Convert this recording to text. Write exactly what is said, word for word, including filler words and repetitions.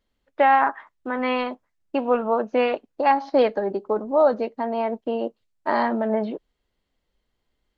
একটা মানে কি বলবো যে ক্যাফে তৈরি করব, যেখানে আর কি আহ, মানে